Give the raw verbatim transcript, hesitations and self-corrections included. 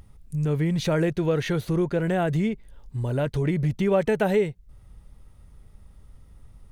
नवीन शाळेत वर्ष सुरू करण्याआधी मला थोडी भीती वाटत आहे.